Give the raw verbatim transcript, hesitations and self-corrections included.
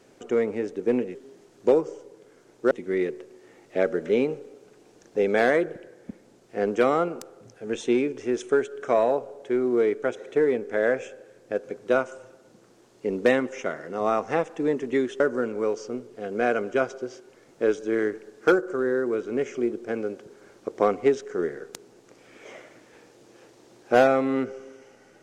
Doing his divinity, both degree at Aberdeen. They married, and John received his first call to a Presbyterian parish at Macduff in Banffshire. Now, I'll have to introduce Reverend Wilson and Madam Justice, as their, her career was initially dependent upon his career. Um,